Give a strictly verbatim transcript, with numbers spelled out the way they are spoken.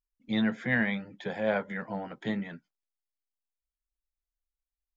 interfering to have your own opinion.